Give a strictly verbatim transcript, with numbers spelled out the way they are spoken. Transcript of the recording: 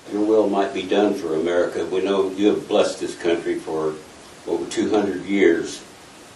your will might be done for America. We know you have blessed this country for over two hundred years.